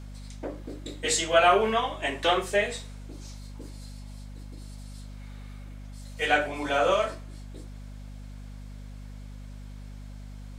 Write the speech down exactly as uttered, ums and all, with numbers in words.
es igual a uno, entonces el acumulador